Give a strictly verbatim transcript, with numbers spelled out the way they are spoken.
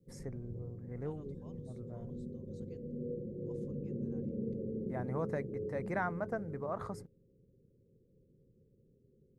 نفس الغلو لا دي خالص ولا؟ خالص، ده رخيصة جدا، توفر جدا عليك. يعني هو تأج- التأجير عامة بيبقى أرخص